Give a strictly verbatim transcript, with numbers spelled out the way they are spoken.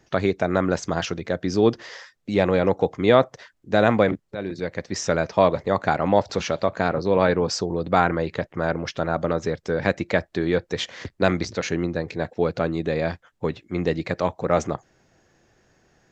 a héten nem lesz második epizód, ilyen-olyan okok miatt, de nem baj, az előzőeket vissza lehet hallgatni, akár a Mavcosat, akár az olajról szólót, bármelyiket, mert mostanában azért heti kettő jött, és nem biztos, hogy mindenkinek volt annyi ideje, hogy mindegyiket akkor aznap